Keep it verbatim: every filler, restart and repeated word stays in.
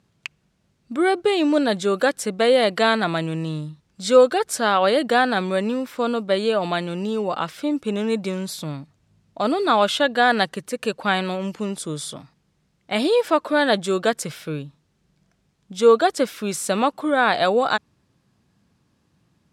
Bere bɛn mu na Geogate bɛyɛɛ Ghana manyɔnyi. Geogate a ɔyɛ Ghana mmaranimfo no bɛyɛɛ ɔmanyɔnyi wɔ afe mpenu ne dunson. Ɔno na ɔhwɛ Ghana keteke kwan no mpuntuo so. Ɛhefa koraa na Geogate firi? Geogate firi Samakura a ɛwɔ